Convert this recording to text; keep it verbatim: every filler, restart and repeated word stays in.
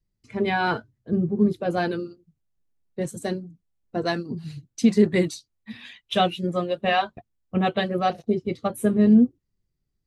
Ich kann ja ein Buch nicht bei seinem, wie ist das denn, bei seinem Titelbild judgen, so ungefähr. Und habe dann gesagt, okay, ich gehe trotzdem hin